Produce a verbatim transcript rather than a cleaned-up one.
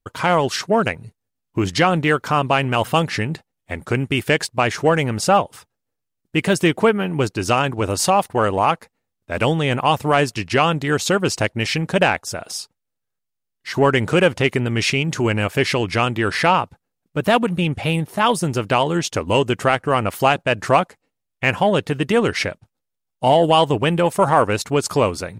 for Kyle Schwarting, whose John Deere combine malfunctioned and couldn't be fixed by Schwarting himself, because the equipment was designed with a software lock that only an authorized John Deere service technician could access. Schwarting could have taken the machine to an official John Deere shop, but that would mean paying thousands of dollars to load the tractor on a flatbed truck and haul it to the dealership, all while the window for harvest was closing.